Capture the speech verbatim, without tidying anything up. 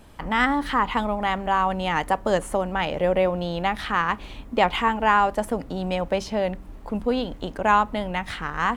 หน้าค่ะทางโรงแรมเราเนี่ยจะเปิดโซนใหม่เร็วๆนี้นะคะเดี๋ยวทางเราจะส่งอีเมลไปเชิญคุณผู้หญิงอีกรอบหนึ่งนะคะ